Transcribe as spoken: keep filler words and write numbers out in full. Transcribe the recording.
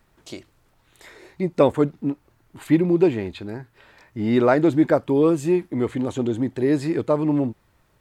Que? Então, foi... o filho muda a gente, né? E lá em dois mil e quatorze, o meu filho nasceu em dois mil e treze, eu estava num